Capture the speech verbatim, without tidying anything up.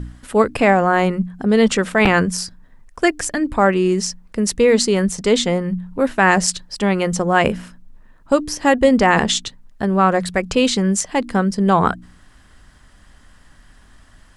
Fort Caroline, a miniature France, cliques and parties, conspiracy and sedition were fast stirring into life. Hopes had been dashed, and wild expectations had come to naught.